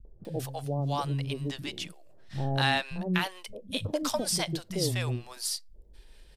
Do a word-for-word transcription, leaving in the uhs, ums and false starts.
of, of one individual. Um, and it, the concept of this film was